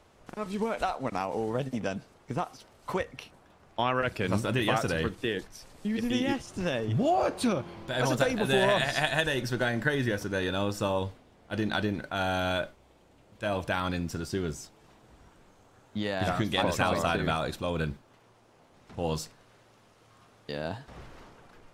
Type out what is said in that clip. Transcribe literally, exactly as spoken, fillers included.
Have you worked that one out already then? Because that's quick. I reckon. I did it yesterday. Predict you did it he, yesterday. What? But everyone's like, the he headaches were going crazy yesterday, you know. So I didn't. I didn't uh, delve down into the sewers. Yeah. You couldn't get in the south side without exploding. Pause. Yeah.